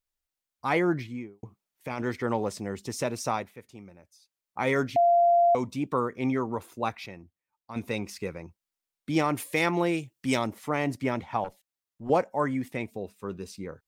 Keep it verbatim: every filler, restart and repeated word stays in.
I urge you, Founders Journal listeners, to set aside fifteen minutes. I urge you to go deeper in your reflection on Thanksgiving. Beyond family, beyond friends, beyond health, what are you thankful for this year?